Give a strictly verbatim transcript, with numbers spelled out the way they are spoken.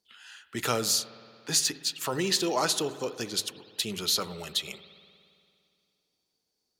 Because this, t- for me, still, I still think this team's a seven-win team.